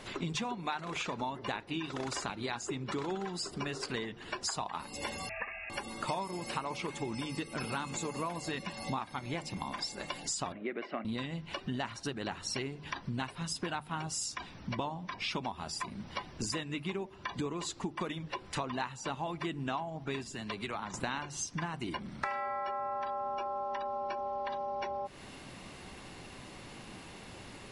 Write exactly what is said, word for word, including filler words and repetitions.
اینجا من و شما دقیق و سریع هستیم، درست مثل ساعت. کار و تلاش و تولید رمز و راز موفقیت ماست. ثانیه به ثانیه، لحظه به لحظه، نفس به نفس با شما هستیم. زندگی رو درست کوک کنیم تا لحظه های ناب زندگی رو از دست ندیم.